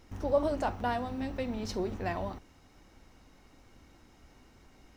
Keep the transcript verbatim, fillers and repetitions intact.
กูก็เพิ่งจับได้ว่าแม่งไปมีชู้อีกแล้วอ่ะ